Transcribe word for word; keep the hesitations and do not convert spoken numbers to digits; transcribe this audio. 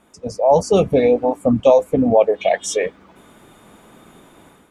is also available from Dolphin Water Taxi.